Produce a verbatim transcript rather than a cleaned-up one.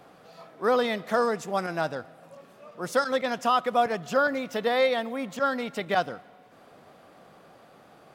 Really encourage one another. We're certainly going to talk about a journey today, and we journey together.